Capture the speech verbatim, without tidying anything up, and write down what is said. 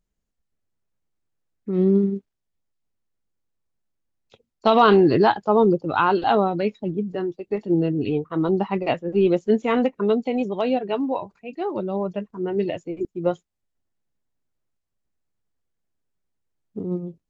مم. طبعا لا، طبعا بتبقى علقة وبايخة جدا فكرة ان ال- يعني الحمام ده حاجة أساسية. بس انتي عندك حمام تاني صغير جنبه أو حاجة، ولا هو ده الحمام الأساسي بس؟ مم.